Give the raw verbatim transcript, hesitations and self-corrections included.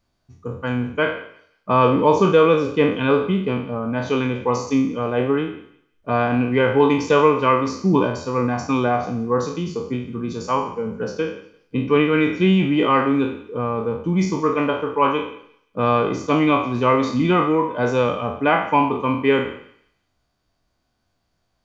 In fact, uh, we also developed N L P, uh, Natural Language Processing uh, Library, uh, and we are holding several Jarvis School at several national labs and universities. So feel free to reach us out if you're interested. In twenty twenty-three, we are doing the, uh, the two D superconductor project. Uh, is coming up with the Jarvis Leaderboard as a, a platform to compare